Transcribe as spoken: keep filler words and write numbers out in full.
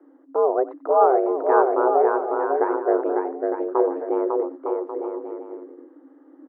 Oh, it's glorious, Godfather, Godfather, crying for me, almost dancing, dancing, dancing.